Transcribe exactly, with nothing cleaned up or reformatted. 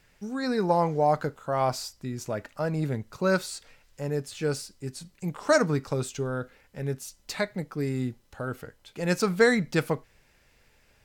really long walk across these like uneven cliffs. And it's just, it's incredibly close to her and it's technically perfect. And it's a very difficult